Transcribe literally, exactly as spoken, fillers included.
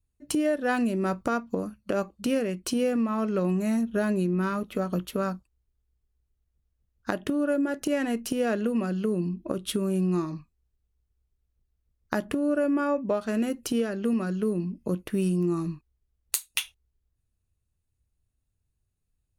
tye rangi ma papo dok dyere tye ma olunge rangi ma ocwak ocwak. Ature ma tyene tye alum alum ocung i ngom. Ature ma obokene tye alum alum otwi i ngom.